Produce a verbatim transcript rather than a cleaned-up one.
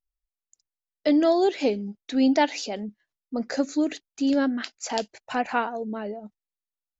Yn ôl yr hyn dw i'n darllen, mae'n cyflwr di-ymateb parhaol mae o.